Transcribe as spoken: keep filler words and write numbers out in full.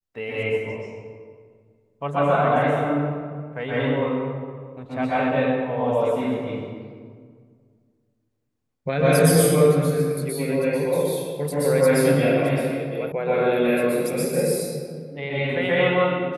de Forza Horizon, Fable, Uncharted o SimCity. ¿Cuál de esos juegos es exclusivo de Xbox? Forza Horizon ya lo mencioné. ¿Cuál de los otros tres? El Fable